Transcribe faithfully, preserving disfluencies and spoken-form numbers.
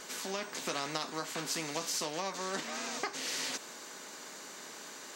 flick that I'm not referencing whatsoever.